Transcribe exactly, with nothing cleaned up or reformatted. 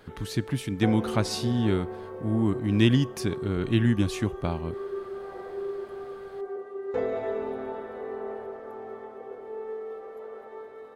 Pousser plus une démocratie euh, ou une élite euh, élue bien sûr par... Euh,